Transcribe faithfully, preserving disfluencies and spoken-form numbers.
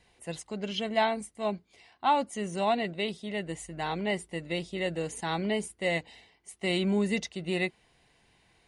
švajcarsko državljanstvo, a od sezone dve hiljade sedamnaeste. dve hiljade osamnaeste. ste i muzički direktor.